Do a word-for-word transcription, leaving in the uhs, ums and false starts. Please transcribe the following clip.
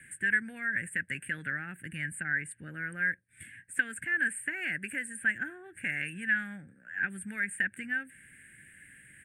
stood her more, except they killed her off. Again, sorry, spoiler alert. So it's kind of sad because it's like, oh, okay, you know, I was more accepting of